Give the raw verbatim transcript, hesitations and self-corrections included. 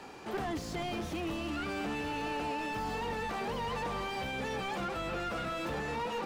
Προσέχει.